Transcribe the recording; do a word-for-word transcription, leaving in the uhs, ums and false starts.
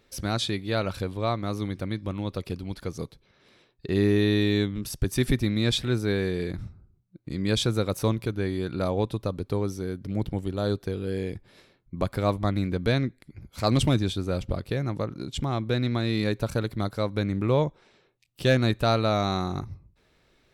מאז שהגיע לחברה, מאז ומתמיד בנו אותה כדמות כזאת. ספציפית, אם יש לזה, אם יש איזה רצון כדי להראות אותה בתור איזה דמות מובילה יותר בקרב Money in the Bank, חד משמעית יש לזה השפעה, כן? אבל תשמע, בין אם היא הייתה חלק מהקרב, בין אם לא, כן הייתה לה...